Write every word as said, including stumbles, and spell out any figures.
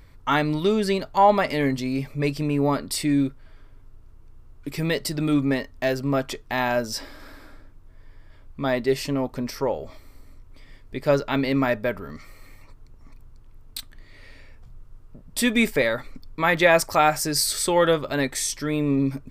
I'm losing all my energy, making me want to commit to the movement as much as my additional control, because I'm in my bedroom. To be fair, my jazz class is sort of an extreme